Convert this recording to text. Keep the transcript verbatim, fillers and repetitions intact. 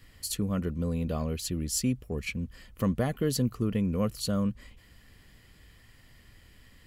two hundred million dollars Series C portion from backers including Northzone,